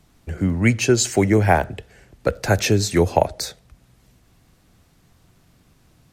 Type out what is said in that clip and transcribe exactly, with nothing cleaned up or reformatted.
who reaches for your hand but touches your heart.